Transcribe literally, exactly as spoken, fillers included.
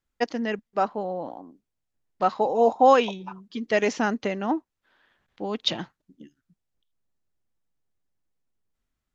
a tener bajo, bajo ojo y qué interesante, ¿no? Pucha.